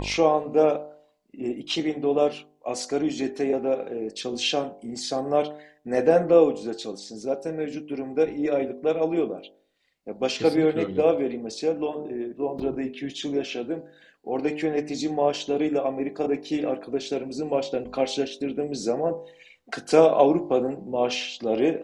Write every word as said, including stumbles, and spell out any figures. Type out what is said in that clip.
şu anda iki bin dolar asgari ücrete ya da çalışan insanlar neden daha ucuza çalışsın? Zaten mevcut durumda iyi aylıklar alıyorlar. Başka Kesinlikle bir örnek öyle. daha vereyim. Mesela Londra'da iki üç yıl yaşadım. Oradaki yönetici maaşlarıyla Amerika'daki arkadaşlarımızın maaşlarını karşılaştırdığımız zaman kıta Avrupa'nın maaşları